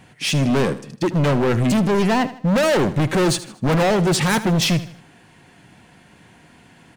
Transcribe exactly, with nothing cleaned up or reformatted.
she lived. Didn't know where he... Do you believe that? No, because when all of this happened, she...